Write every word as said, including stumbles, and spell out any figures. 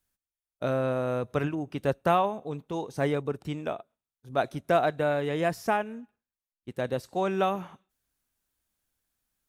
uh, perlu kita tahu untuk saya bertindak. Sebab kita ada yayasan, kita ada sekolah,